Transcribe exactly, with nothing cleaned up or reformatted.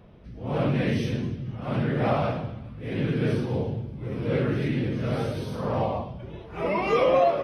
one nation, under God, indivisible, with liberty and justice for all.